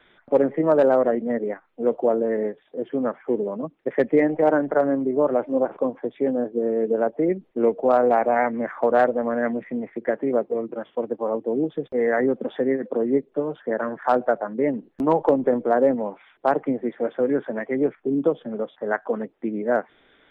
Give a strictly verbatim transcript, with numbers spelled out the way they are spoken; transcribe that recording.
por encima de la hora y media, lo cual es, es un absurdo, ¿no? Efectivamente, ahora entran en vigor las nuevas concesiones de, de la T I R, lo cual hará mejorar de manera muy significativa todo el transporte por autobuses. Eh, hay otra serie de proyectos que harán falta también. No contemplaremos parkings disuasorios en aquellos puntos en los que la conectividad